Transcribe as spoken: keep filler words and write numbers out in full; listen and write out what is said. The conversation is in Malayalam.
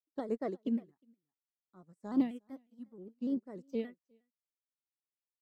കളി കളിക്കുന്നില്ല. അവസാനമായിട്ട് ഈ ബോട്ട് ഗെയിം കളിച്ച്